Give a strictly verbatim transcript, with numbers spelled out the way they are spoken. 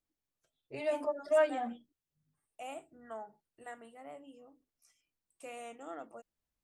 ¿Y lo encontró allá? Eh, no, la amiga le dijo que no, no podía